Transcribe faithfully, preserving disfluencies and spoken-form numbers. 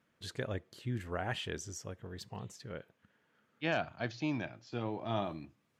just get like huge rashes. It's like a response to it. Yeah, I've seen that. So um,